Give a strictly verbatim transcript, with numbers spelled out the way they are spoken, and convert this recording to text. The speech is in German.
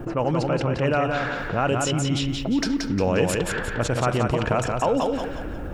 warum es bei Tom Taylor gerade ziemlich gut läuft. Das erfahrt ihr im Podcast auch